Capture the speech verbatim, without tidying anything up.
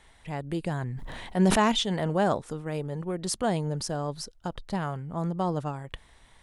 had begun, and the fashion and wealth of Raymond were displaying themselves uptown on the boulevard.